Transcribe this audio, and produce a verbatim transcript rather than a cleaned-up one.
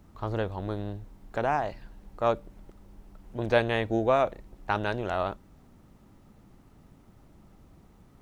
ความสำเร็จของมึงก็ได้ก็มึงจะไงกูก็ตามนั้นอยู่แล้วอะ